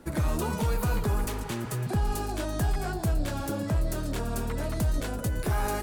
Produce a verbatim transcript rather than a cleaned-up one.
Голубой вагон.